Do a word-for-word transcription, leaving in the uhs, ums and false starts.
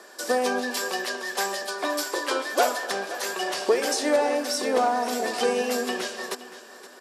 When winter rains you are clean.